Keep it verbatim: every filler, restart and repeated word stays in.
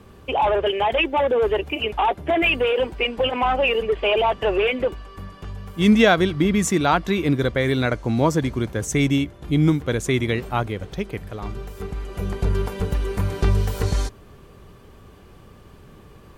அவர்கள் நடைபோடுவதற்கு அத்தனை பேரும் பின்புலமாக இருந்து செயலாற்ற வேண்டும். இந்தியாவில் பிபிசி லாட்டரி என்கிற பெயரில் நடக்கும் மோசடி குறித்த செய்தி, இன்னும் பிற செய்திகள் ஆகியவற்றை கேட்கலாம்.